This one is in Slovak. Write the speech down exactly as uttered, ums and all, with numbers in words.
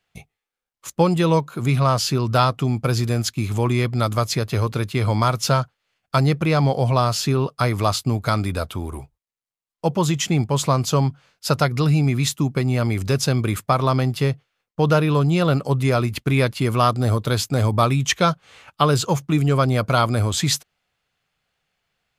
V pondelok vyhlásil dátum prezidentských volieb na dvadsiateho tretieho marca a nepriamo ohlásil aj vlastnú kandidatúru. Opozičným poslancom sa tak dlhými vystúpeniami v decembri v parlamente podarilo nielen oddialiť prijatie vládneho trestného balíčka, ale z ovplyvňovania právneho systému